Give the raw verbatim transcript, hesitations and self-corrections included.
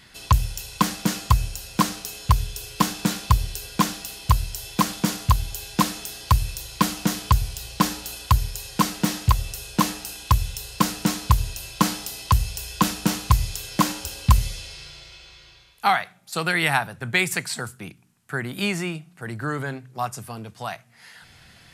All right, so there you have it, the basic surf beat. Pretty easy, pretty groovin', lots of fun to play.